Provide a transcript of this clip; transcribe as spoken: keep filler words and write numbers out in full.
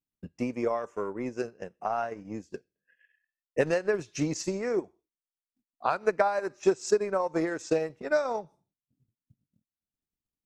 D V R for a reason, and I used it. And then there's G C U. I'm the guy that's just sitting over here saying, you know,